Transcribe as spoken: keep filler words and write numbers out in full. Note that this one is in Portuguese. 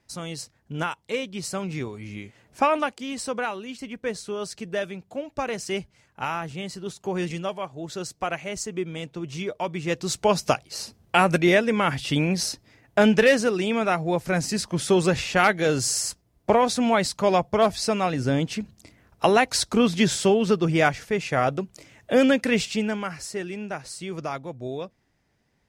Na edição de hoje. Falando aqui sobre a lista de pessoas que devem comparecer à agência dos Correios de Nova Russas para recebimento de objetos postais. Adriele Martins, Andresa Lima, da rua Francisco Souza Chagas, próximo à Escola Profissionalizante, Alex Cruz de Souza, do Riacho Fechado, Ana Cristina Marcelino da Silva, da Água Boa,